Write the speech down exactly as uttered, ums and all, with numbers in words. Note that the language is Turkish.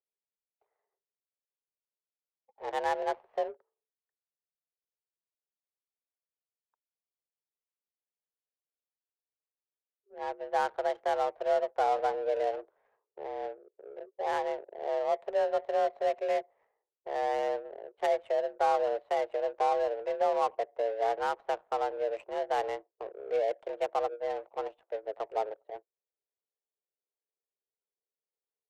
Eren abi nasılsın? Ya biz de arkadaşlarla oturuyoruz da oradan geliyorum. Ee, yani e, oturuyoruz oturuyoruz sürekli e, çay içiyoruz dağılıyoruz çay içiyoruz dağılıyoruz. Biz de o muhabbetteyiz ya, ne yapsak falan diye düşünüyoruz da hani bir etkinlik yapalım diye konuştuk biz de toplandıkça.